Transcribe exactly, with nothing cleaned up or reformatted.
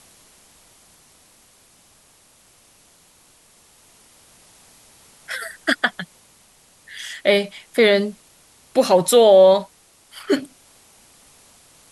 哎，废人不好做哦。